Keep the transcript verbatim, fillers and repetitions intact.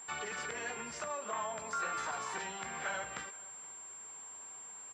It's been so long since I've seen her.